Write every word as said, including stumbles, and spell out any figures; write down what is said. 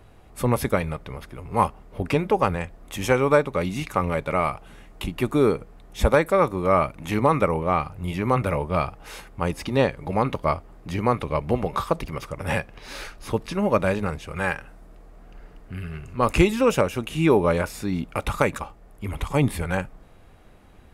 そんな世界になってますけども、まあ保険とかね、駐車場代とか維持費考えたら、結局車代価格がじゅうまんだろうがにじゅうまんだろうが、毎月ねごまんとかじゅうまんとかボンボンかかってきますからね。そっちの方が大事なんでしょうね。うん、まあ軽自動車は初期費用が安い、あ高いか、今高いんですよね。